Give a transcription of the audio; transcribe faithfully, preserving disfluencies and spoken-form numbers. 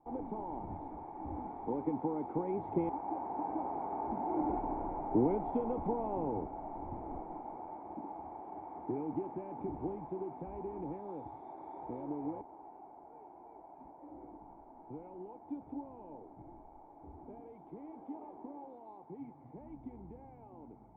On the toss. Looking for a crease. Can't. Winston to throw. He'll get that complete to the tight end, Harris. And the Red. They'll look to throw. And he can't get a throw off. He's taken down.